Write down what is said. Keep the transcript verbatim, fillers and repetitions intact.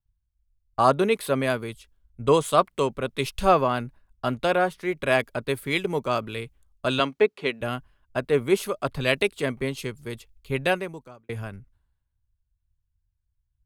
ਆਧੁਨਿਕ ਸਮਿਆਂ ਵਿੱਚ, ਦੋ ਸਭ ਤੋਂ ਪ੍ਰਤਿਸ਼ਠਾਵਾਨ ਅੰਤਰਰਾਸ਼ਟਰੀ ਟਰੈਕ ਅਤੇ ਫੀਲਡ ਮੁਕਾਬਲੇ ਓਲੰਪਿਕ ਖੇਡਾਂ ਅਤੇ ਵਿਸ਼ਵ ਅਥਲੈਟਿਕਸ ਚੈਂਪੀਅਨਸ਼ਿਪ ਵਿੱਚ ਖੇਡਾਂ ਦੇ ਮੁਕਾਬਲੇ ਹਨ।